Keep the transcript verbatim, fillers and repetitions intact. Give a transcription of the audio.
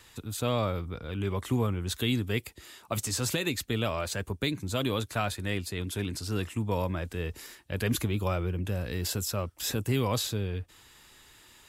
så løber klubberne ved skride væk. Og hvis det så slet ikke spiller og er sat på bænken, så er det jo også et klart signal til eventuelt interesserede klubber om, at, at dem skal vi ikke røre ved dem der. Så, så, så det er jo også...